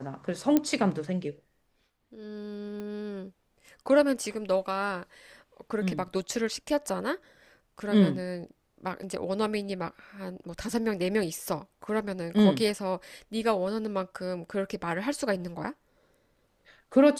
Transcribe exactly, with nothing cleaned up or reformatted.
그래서 성취감도 생기고. 음, 그러면 지금 너가 그렇게 막 음, 노출을 시켰잖아? 음, 그러면은 막 이제 원어민이 막 한 뭐 다섯 명, 네 명 있어. 그러면은 음. 거기에서 네가 원하는 만큼 그렇게 말을 할 수가 있는 거야? 그렇지.